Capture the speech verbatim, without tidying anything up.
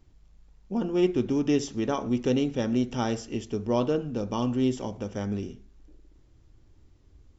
One way to do this without weakening family ties is to broaden the boundaries of the family.